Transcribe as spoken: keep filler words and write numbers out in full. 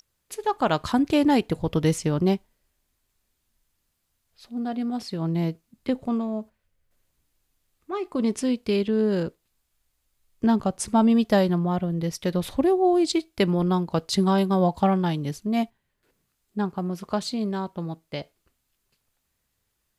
だから関係ないってことですよね。そうなりますよね。で、このマイクについているなんかつまみみたいのもあるんですけど、それをいじってもなんか違いがわからないんですね。なんか難しいなと思って。